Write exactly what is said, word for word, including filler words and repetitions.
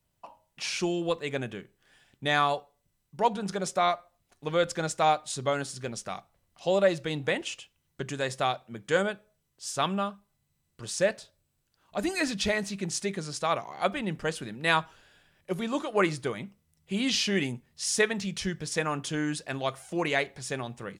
sure what they're going to do. Now, Brogdon's going to start. Levert's going to start. Sabonis is going to start. Holiday's been benched, but do they start McDermott, Sumner, Brissett? I think there's a chance he can stick as a starter. I've been impressed with him. Now, if we look at what he's doing, he is shooting seventy-two percent on twos and like forty-eight percent on threes.